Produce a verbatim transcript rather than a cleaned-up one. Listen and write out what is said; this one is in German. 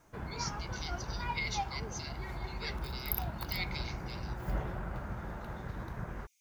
Müssen die transeuropäischen Netze im Umweltbereich Modellcharakter haben.